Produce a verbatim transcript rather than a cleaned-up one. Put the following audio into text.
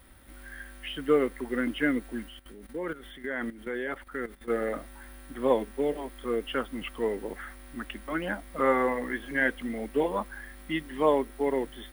ще дойдат ограничено количество отбори. За сега имаме заявка за два отбора от частна школа в Македония, извиняйте, Молдова, и два отбора от